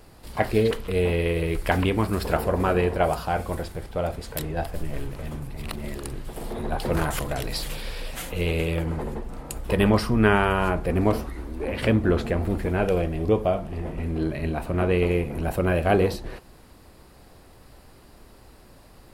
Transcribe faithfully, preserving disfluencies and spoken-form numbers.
a que eh, cambiemos nuestra forma de trabajar con respecto a la fiscalidad en, el, en, en, el, en las zonas rurales. Eh, tenemos una tenemos ejemplos que han funcionado en Europa, en, en la zona de en la zona de Gales.